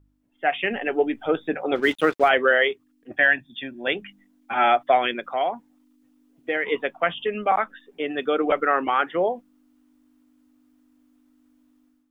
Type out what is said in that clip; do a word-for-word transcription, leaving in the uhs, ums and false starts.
session, and it will be posted on the Resource Library and Fair Institute link uh, following the call. There is a question box in the GoToWebinar module